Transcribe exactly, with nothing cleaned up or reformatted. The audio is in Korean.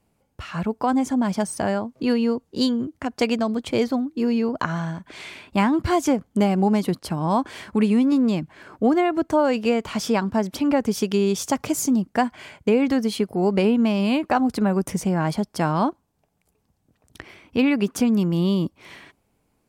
바로 꺼내서 마셨어요. 유유, 잉. 갑자기 너무 죄송, 유유. 아, 양파즙. 네, 몸에 좋죠. 우리 윤희님, 오늘부터 이게 다시 양파즙 챙겨 드시기 시작했으니까 내일도 드시고 매일매일 까먹지 말고 드세요. 아셨죠? 일육이칠 님이